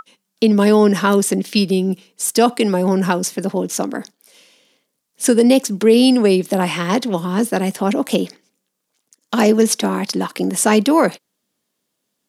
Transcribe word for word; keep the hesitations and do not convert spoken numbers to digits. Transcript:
in my own house and feeling stuck in my own house for the whole summer. So the next brainwave that I had was that I thought, okay, I will start locking the side door.